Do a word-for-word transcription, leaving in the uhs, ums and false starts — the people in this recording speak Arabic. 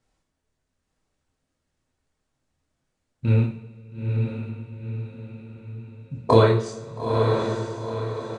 إمم. كويس.